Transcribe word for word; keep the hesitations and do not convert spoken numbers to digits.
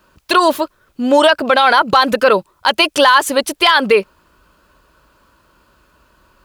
ਧਰੁਵ, ਮੂਰਖ ਬਣਾਉਣਾ ਬੰਦ ਕਰੋ ਅਤੇ ਕਲਾਸ ਵਿੱਚ ਧਿਆਨ ਦੇ!